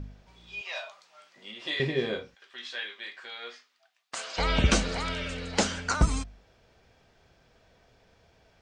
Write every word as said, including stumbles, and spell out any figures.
Yeah. Yeah. Appreciate it, big cuz.